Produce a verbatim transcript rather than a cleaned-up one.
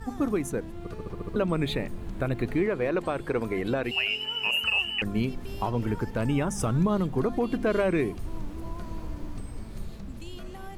Supervisor நல்ல மனுஷன் தனக்கு கீழே வேலை பார்க்கிறவங்க எல்லாரையும் பண்ணி அவங்களுக்கு தனியா சன்மானம் கூட போட்டு தர்றாரு.